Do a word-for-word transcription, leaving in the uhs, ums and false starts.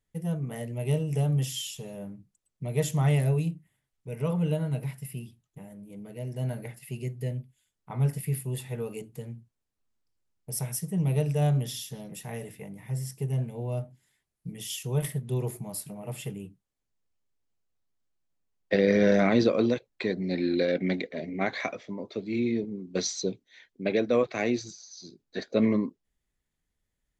كده م- المجال ده مش ما جاش معايا قوي، بالرغم ان انا نجحت فيه. يعني المجال ده أنا نجحت فيه جدا، عملت فيه فلوس حلوة جدا. بس حسيت المجال ده مش مش عارف، يعني حاسس كده ان هو مش واخد دوره في مصر، معرفش ليه. آه عايز أقول لك إن المج... معاك حق في النقطة دي. بس المجال دوت عايز تهتم